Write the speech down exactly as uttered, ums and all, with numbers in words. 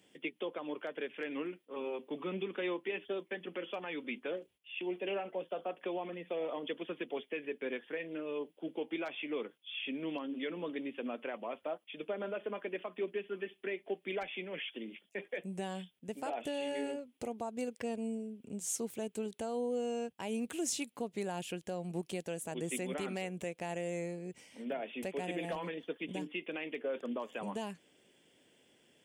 Pe TikTok am urcat refrenul uh, cu gândul că e o piesă pentru persoana iubită și ulterior am constatat că oamenii s-au, au început să se posteze pe refren uh, cu copilașii lor și nu m-am, eu nu mă gândisem la treaba asta și după aia mi-am dat seama că de fapt e o piesă despre copilașii noștri. Da, de fapt da, și... probabil că în sufletul tău uh, ai inclus și copilașul tău în buchetul ăsta de siguranță. Sentimente care... Da, și pe posibil care ca oamenii să fi simțit da. Înainte că să-mi dau seama. Da.